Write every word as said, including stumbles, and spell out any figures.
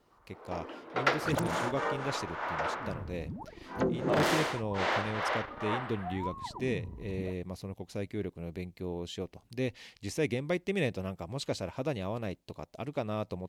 結果、インド政府が奨学金出してるっていうのを知ったので、インド政府の金を使ってインドに留学して、えーまあ、その国際協力の勉強をしようと。で、実際現場行ってみないとなんかもしかしたら肌に合わないとかあるかなと思っ